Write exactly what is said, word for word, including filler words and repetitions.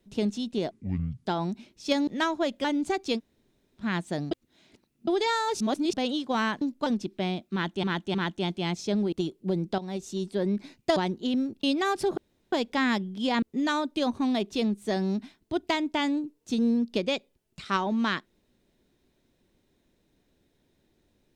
停止着运动，先脑血检测前拍算。除了无生病以外，冠疾病嘛定嘛定嘛定定成为伫运动的时阵的原因。而脑出血甲验脑中风的症状，不单单真激烈头麻。